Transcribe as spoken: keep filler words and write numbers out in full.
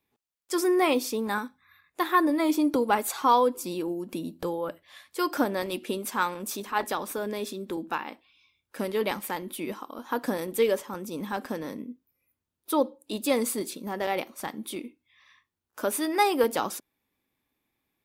就是内心啊，但他的内心独白超级无敌多诶，就可能你平常其他角色内心独白可能就两三句好了，他可能这个场景他可能做一件事情他大概两三句，可是那个角色